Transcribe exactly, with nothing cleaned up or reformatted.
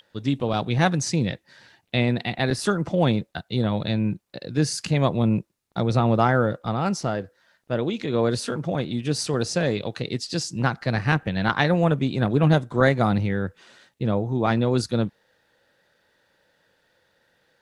Oladipo out. We haven't seen it. And at a certain point, you know, and this came up when I was on with Ira on Onside about a week ago. At a certain point, you just sort of say, okay, it's just not going to happen. And I don't want to be, you know, we don't have Greg on here, you know, who I know is going to